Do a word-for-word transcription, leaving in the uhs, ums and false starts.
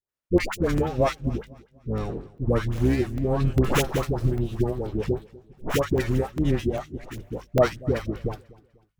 extrêmement rapide. Euh, il va viser moins de deux cent cinquante millisecondes environ, c'est-à-dire immédiat et c'est une base de temps.